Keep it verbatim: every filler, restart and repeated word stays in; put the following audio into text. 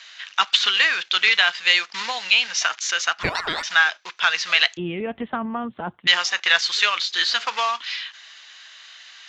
Absolut, och det är ju därför vi har gjort många insatser så att vi har såna här upphandling som hela E U gör tillsammans. Att vi har sett till att Socialstyrelsen får vara